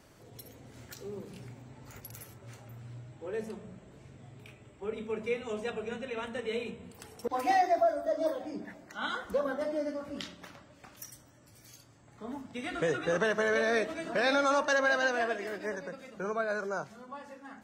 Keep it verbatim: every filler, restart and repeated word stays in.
Uh, por eso. Por, ¿Y por qué? O sea, ¿por qué no te levantas de ahí? ¿Por qué dejo el hierro aquí? ¿Ah? Dejo el hierro aquí. ¿Cómo? ¿Qué? Espera, espera, espera, espera. No, no, no, espera, espera, espera, espera. No va a hacer nada. No va a hacer nada.